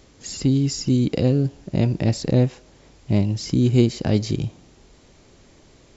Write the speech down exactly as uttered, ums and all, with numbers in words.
C C L M S F and C H I J